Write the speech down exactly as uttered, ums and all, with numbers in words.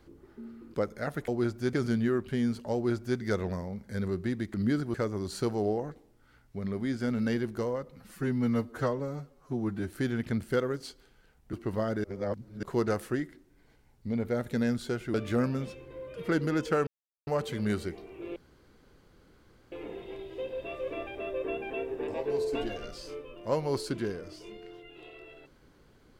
But Africa always did, and Europeans always did get along, and it would be because music because of the Civil War, when Louisiana Native Guard, freemen of color who were defeating the Confederates, was provided the Cour d'Afrique, men of African ancestry, Germans, to play military marching music. Almost to jazz. Almost to jazz.